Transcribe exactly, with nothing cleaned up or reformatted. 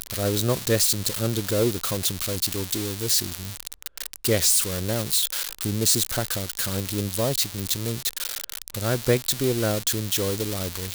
But I was not destined to undergo the contemplated ordeal this evening. Guests were announced, whom Missus Packard kindly invited me to meet, but I begged to be allowed to enjoy the library.